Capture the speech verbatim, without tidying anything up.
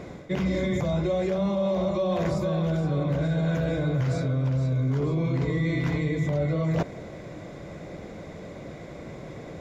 فدایا قاسم حسن روحی فدایا